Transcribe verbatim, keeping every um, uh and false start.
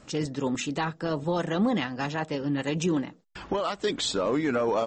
acest drum și dacă vor rămâne angajate în regiune. Well, I think so. You know, uh...